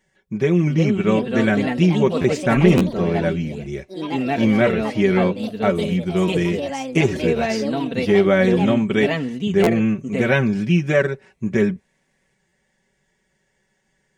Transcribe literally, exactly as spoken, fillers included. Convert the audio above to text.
de un libro del Antiguo Testamento de la Biblia, y me refiero al libro de Esdras. Lleva el nombre de un gran líder del